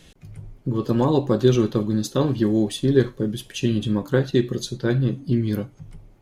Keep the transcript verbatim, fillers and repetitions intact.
Гватемала поддерживает Афганистан в его усилиях по обеспечению демократии, процветания и мира.